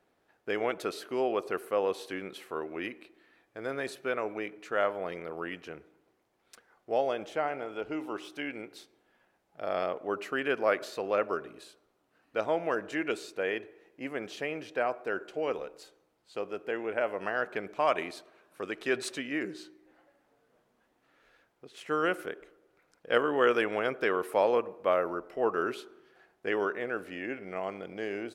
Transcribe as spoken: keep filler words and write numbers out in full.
They went to school with their fellow students for a week, and then they spent a week traveling the region. While in China, the Hoover students uh, were treated like celebrities. The home where Judas stayed even changed out their toilets so that they would have American potties for the kids to use. It's terrific. Everywhere they went, they were followed by reporters. They were interviewed and on the news.